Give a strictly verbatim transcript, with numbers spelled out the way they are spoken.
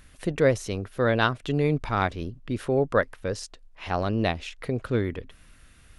for dressing for an afternoon party before breakfast, Helen Nash concluded.